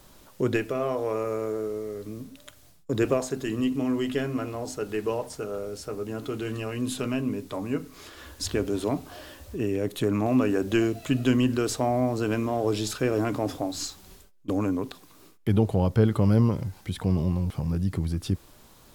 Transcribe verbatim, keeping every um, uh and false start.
Au départ, euh, au départ, c'était uniquement le week-end. Maintenant, ça déborde. Ça, ça va bientôt devenir une semaine, mais tant mieux, parce qu'il y a besoin. Et actuellement, bah, il y a deux, plus de deux mille deux cents événements enregistrés rien qu'en France, dont le nôtre. Et donc, on rappelle quand même, puisqu'on on, enfin, on a dit que vous étiez